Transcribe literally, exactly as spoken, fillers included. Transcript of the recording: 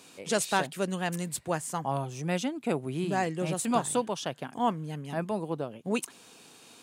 J'espère qu'il va nous ramener du poisson. Oh, j'imagine que oui. Ben, là, un petit morceau pour chacun. Oh, miam, miam. Un bon gros doré. Oui.